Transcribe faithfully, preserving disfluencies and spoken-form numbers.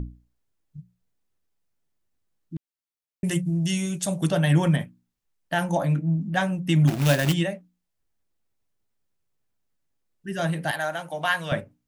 Định đi trong cuối tuần này luôn này, đang gọi đang tìm đủ người là đi đấy. Bây giờ hiện tại là đang có ba người.